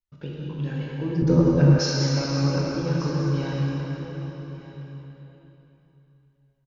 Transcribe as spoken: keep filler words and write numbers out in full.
Película de culto de la cinematografía colombiana.